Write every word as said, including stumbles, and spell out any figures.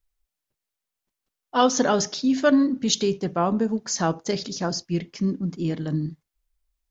Außer aus Kiefern besteht der Baumbewuchs hauptsächlich aus Birken und Erlen.